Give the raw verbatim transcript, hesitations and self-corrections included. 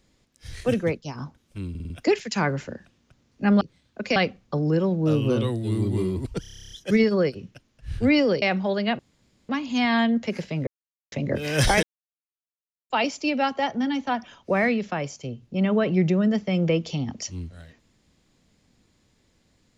What a great gal. Mm. Good photographer. And I'm like, okay, like a little woo-woo. A little woo-woo. Really, really. I'm holding up my hand, pick a finger, finger. All right. Feisty about that. And then I thought, why are you feisty? You know what? You're doing the thing they can't. Mm. Right.